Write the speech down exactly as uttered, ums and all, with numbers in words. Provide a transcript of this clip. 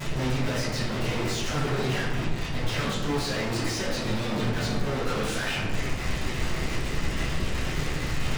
Lady Blessington became extravagantly happy, and Count D'Orsay was accepted in London as a Border Fashion.